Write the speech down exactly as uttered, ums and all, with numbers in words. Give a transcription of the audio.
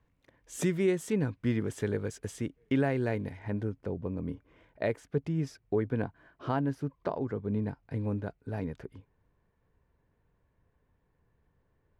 C B S E ꯅ ꯄꯤꯔꯤꯕ syllabus ꯑꯁꯤ ꯏꯂꯥꯏ ꯂꯥꯏꯅ ꯍꯦꯟꯗꯜ ꯇꯧꯕ ꯉꯝꯃꯤ꯫ ꯑꯦꯛꯁꯄꯔꯇꯤꯁ ꯑꯣꯏꯕꯅ ꯍꯥꯟꯅꯁꯨ ꯇꯥꯛꯎꯔꯕꯅꯤꯅ ꯑꯩꯉꯣꯟꯗ ꯂꯥꯏꯅ ꯊꯣꯛꯏ꯫